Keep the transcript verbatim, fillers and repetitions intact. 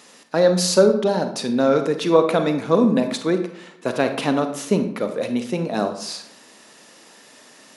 I am so glad to know that you are coming home next week that I cannot think of anything else.